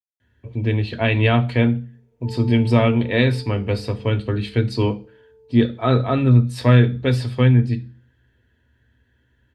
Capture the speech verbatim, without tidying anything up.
den ich ein Jahr kenne und zu dem sagen, er ist mein bester Freund, weil ich finde so, die a- anderen zwei beste Freunde, die